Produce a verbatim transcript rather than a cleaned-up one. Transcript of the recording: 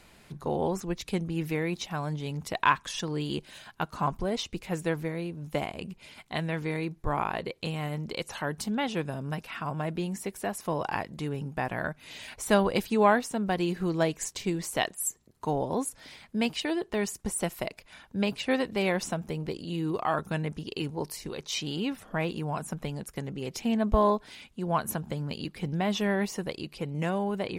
goals, which can be very challenging to actually accomplish because they're very vague and they're very broad and it's hard to measure them. Like, how am I being successful at doing better? So if you are somebody who likes to set goals, make sure that they're specific. Make sure that they are something that you are going to be able to achieve, right? You want something that's going to be attainable. You want something that you can measure so that you can know that you're